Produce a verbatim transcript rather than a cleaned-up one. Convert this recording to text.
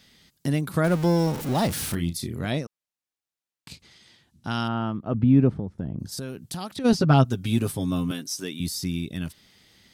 an incredible life for you two, right? Um, a beautiful thing. So talk to us about the beautiful moments that you see in a